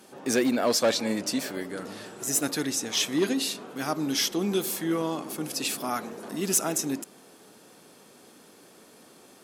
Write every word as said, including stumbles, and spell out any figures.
Ist er Ihnen ausreichend in die Tiefe gegangen? Es ist natürlich sehr schwierig. Wir haben eine Stunde für fünfzig Fragen. Jedes einzelne